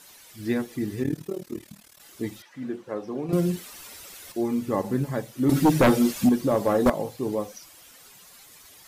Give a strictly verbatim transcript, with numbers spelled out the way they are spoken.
sehr viel Hilfe durch, durch viele Personen und ja, bin halt glücklich, dass es mittlerweile auch sowas